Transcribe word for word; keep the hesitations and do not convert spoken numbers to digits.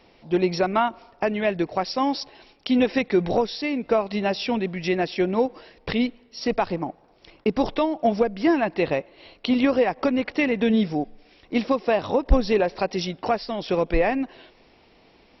de l'examen annuel de croissance qui ne fait que brosser une coordination des budgets nationaux pris séparément. Et pourtant, on voit bien l'intérêt qu'il y aurait à connecter les deux niveaux. Il faut faire reposer la stratégie de croissance européenne